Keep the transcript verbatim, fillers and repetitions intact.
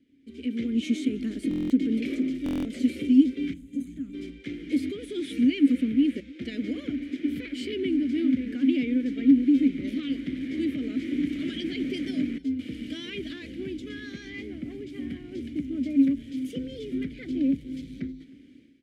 Everyone should say that's a believe to see. It's gone so slim for some reason. That what? Fat shaming the building. God, yeah, you know the body movie thing. We fall off. I'm not excited though. Guys, I can try. Oh, house. It's not there anymore. Timmy is my cat there.